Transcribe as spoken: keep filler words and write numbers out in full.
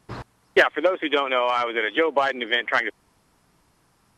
Yeah, for those who don't know, I was at a Joe Biden event trying to